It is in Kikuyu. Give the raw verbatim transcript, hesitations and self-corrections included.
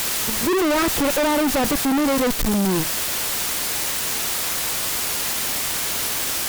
thimũ yaku ĩrarĩ ithondeki nĩ rĩrĩkinyu.